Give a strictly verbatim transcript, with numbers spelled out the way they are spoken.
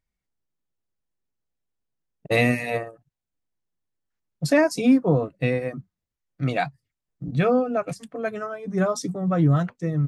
Eh, o sea, sí, pues, eh, mira, yo la razón por la que no me había tirado así como para ayudante